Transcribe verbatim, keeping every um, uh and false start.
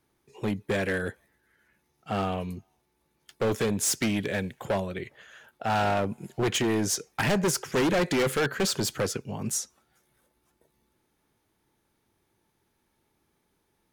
better, um, both in speed and quality. Um, which is, I had this great idea for a Christmas present once.